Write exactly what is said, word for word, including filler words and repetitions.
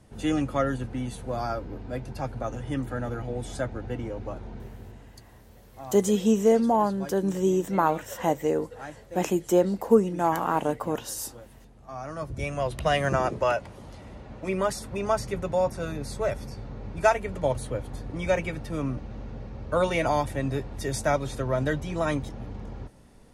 Jalen Carter's a beast. Well, I would like to talk about him for another whole separate video, but... Dydy hi ddim ond yn ddydd Mawrth heddiw, felly dim cwyno ar y cwrs. I don't know if Gainwell's playing or not, but we must we must give the ball to Swift. You got to give the ball to Swift, and you got to give it to him early and often to, to establish the run. Their D-line...